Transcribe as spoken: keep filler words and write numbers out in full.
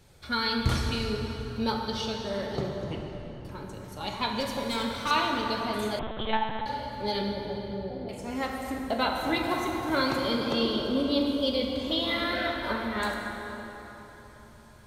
Time to melt the sugar and content. So I have this right now on high. I'm going to go ahead and let it heat up. And then I'm okay, so I have th about three cups of pecans in a medium heated pan. I have